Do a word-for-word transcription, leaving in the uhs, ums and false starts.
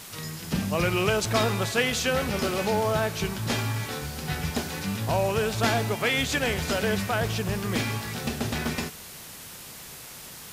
A little less conversation, a little more action. All this aggravation ain't satisfaction in me.